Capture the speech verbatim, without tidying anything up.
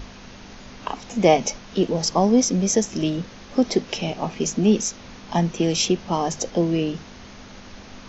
After that, it was always Missus Lee who took care of his needs until she passed away.